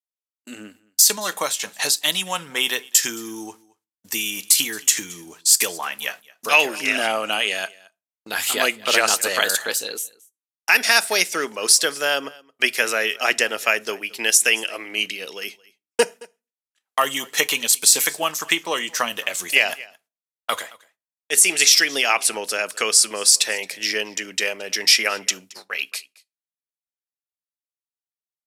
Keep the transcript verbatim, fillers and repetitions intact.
Mm-hmm. Similar question. Has anyone made it to the tier two skill line yet? Oh, yeah. No, not yet. Not I'm yet, like but just I'm not surprised there. Chris is. I'm halfway through most of them because I identified the weakness thing immediately. Are you picking a specific one for people, or are you trying to everything? Yeah. Okay. It seems extremely optimal to have Cosmos tank, Jin do damage, and Xian do break.